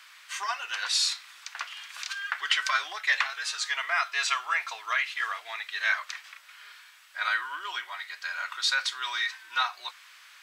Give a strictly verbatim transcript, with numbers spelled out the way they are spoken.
front of this, which if I look at how this is going to mount, there's a wrinkle right here I want to get out. And I really want to get that out because that's really not look.